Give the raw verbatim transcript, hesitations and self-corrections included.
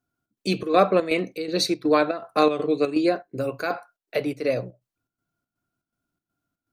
I probablement era situada a la rodalia del cap eritreu.